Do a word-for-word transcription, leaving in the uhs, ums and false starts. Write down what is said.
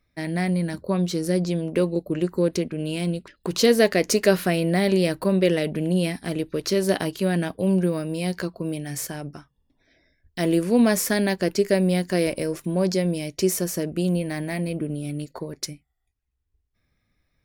nane na kuwa mchezaji mdogo kuliko wote duniani kucheza katika fainali ya kombe la dunia alipocheza akiwa na umri wa miaka kumi na saba. Alivuma sana katika miaka ya elfu moja mia tisa sabini na nane duniani kote.